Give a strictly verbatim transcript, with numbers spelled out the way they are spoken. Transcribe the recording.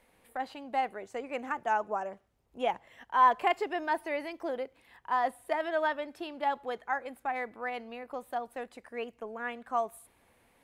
refreshing beverage. So you're getting hot dog water. Yeah. Uh, ketchup and mustard is included. Uh, seven eleven teamed up with art-inspired brand Miracle Seltzer to create the line called